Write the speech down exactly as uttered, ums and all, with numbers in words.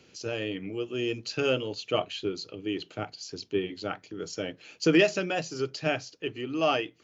same? Will the internal structures of these practices be exactly the same? So the S M S is a test, if you like,